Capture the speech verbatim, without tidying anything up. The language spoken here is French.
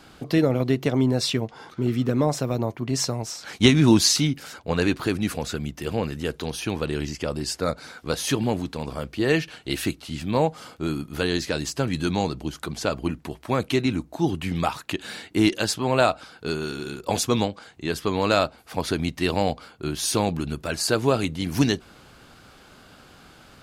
dans leur détermination. Mais évidemment, ça va dans tous les sens. Il y a eu aussi, on avait prévenu François Mitterrand, on a dit attention, Valéry Giscard d'Estaing va sûrement vous tendre un piège. Et effectivement, euh, Valéry Giscard d'Estaing lui demande, brusque comme ça, à brûle-pourpoint, quel est le cours du mark. Et à ce moment-là, euh, en ce moment, et à ce moment-là, François Mitterrand euh, semble ne pas le savoir. Il dit, vous n'êtes